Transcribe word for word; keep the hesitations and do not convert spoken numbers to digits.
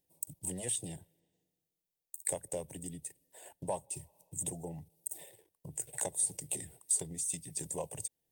внешне как-то определить бхакти в другом. Вот как все-таки совместить эти два противоположных?